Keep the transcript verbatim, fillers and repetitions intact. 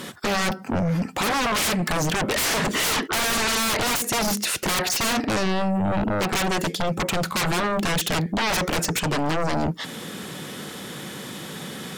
Parę mega zrobię, ale jest, jest w trakcie, naprawdę takim początkowym, to jeszcze dużo pracy przede mną, zanim